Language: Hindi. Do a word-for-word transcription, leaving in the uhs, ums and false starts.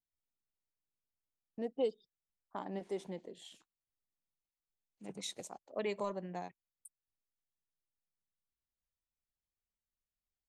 नितिश। हाँ, नितिश नितिश। नितिश के साथ और एक और बंदा है।